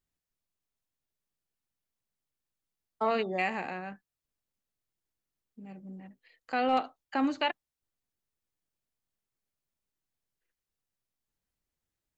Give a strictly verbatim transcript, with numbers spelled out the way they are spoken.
Oh iya, heeh. Benar-benar. Kalau kamu sekarang